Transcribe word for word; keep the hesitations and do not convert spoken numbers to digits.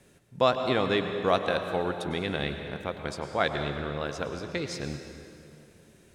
But, you know, they brought that forward to me, and I, I thought to myself, well, I didn't even realize that was the case. And